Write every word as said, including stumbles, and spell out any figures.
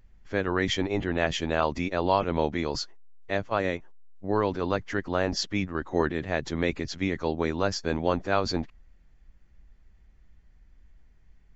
Fédération Internationale de l'Automobile, F I A, World Electric Land Speed Record. It had to make its vehicle weigh less than one thousand